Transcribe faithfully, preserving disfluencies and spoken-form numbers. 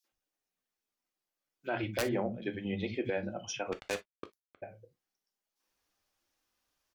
Marie Payan est devenue une écrivaine après sa retraite.